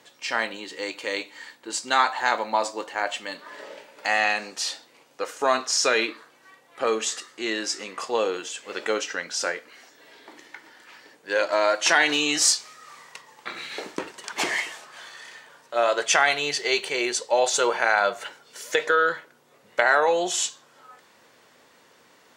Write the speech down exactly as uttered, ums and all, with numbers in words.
Chinese A K. Does not have a muzzle attachment, and the front sight post is enclosed with a ghost ring sight. The uh, Chinese, uh, the Chinese A Ks also have thicker barrels